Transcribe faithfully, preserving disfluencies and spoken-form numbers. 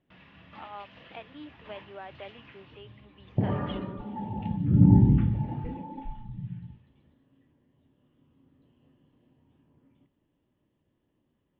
um, at least when you are delegating research.